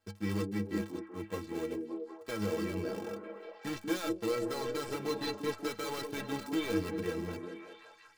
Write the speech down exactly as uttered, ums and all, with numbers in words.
Счастливо ответить уж позволит, сказал Линелло. Сейчас вас должна заботить чистота вашей души, а не бренность.